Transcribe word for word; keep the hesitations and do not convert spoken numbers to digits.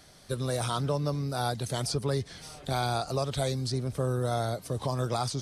Didn't lay a hand on them uh, defensively. Uh, a lot of times, even for uh, for Conor Glass's